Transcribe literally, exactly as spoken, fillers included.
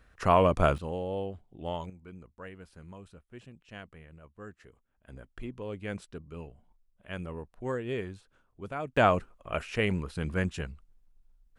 Trollope has all long been the bravest and most efficient champion of virtue and the people against the bill, and the report is, without doubt, a shameless invention.